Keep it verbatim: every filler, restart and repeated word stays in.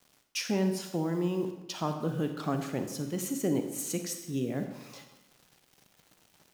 Transforming Toddlerhood Conference. So this is in its sixth year.